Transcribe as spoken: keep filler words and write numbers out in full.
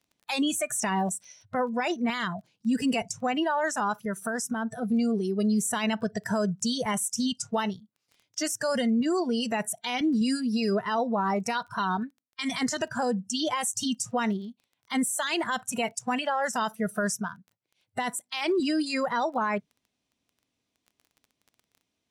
any six styles. But right now, you can get twenty dollars off your first month of Nuuly when you sign up with the code D S T twenty. Just go to Nuuly, that's N U U L Y dot com, and enter the code D S T twenty and sign up to get twenty dollars off your first month. That's N U U L Y.